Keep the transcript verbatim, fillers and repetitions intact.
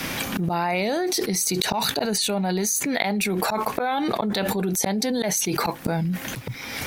Wilde ist die Tochter des Journalisten Andrew Cockburn und der Produzentin Leslie Cockburn.